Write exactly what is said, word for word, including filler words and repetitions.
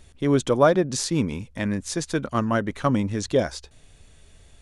He was delighted to see me and insisted on my becoming his guest.